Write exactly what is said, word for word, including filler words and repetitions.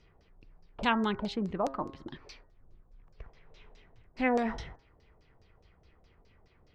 kan man kanske inte vara kompis med.